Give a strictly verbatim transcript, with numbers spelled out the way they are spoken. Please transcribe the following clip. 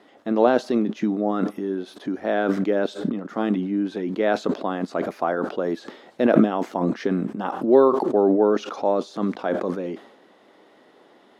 And the last thing that you want is to have guests, you know, trying to use a gas appliance like a fireplace and it malfunction, not work, or worse, cause some type of a